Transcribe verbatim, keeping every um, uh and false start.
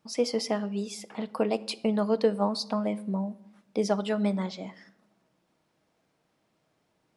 Pour commencer ce service, elle collecte une redevance d'enlèvement des ordures ménagères.